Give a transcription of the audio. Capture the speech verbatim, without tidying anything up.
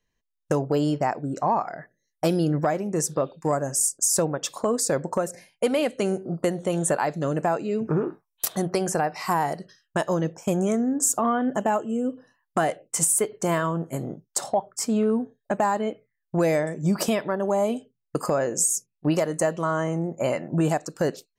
the way that we are. I mean, writing this book brought us so much closer because it may have thing, been things that I've known about you mm-hmm. and things that I've had my own opinions on about you, but to sit down and talk to you about it where you can't run away because we got a deadline and we have to put